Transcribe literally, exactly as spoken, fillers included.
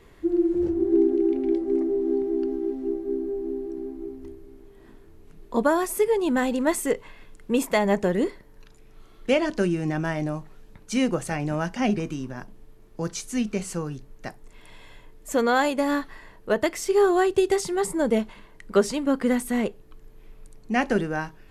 おばはすぐに参ります。ミスターナトル。ベラという名前のじゅうごさいの若いレディーは落ち着いてそう言った。その間、私がお相手いたしますのでご辛抱ください。ナトルは